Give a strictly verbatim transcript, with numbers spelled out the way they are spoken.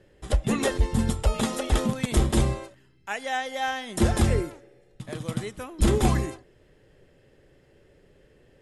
Ay, ay, ay. El gordito.